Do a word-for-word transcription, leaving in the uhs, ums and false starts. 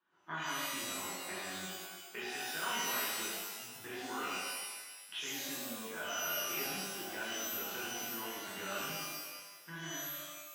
Uh-huh. you know, and it, it sounds like that they were chasing uh, him, the guy, the seventeen-year-old with the gun. Mhm.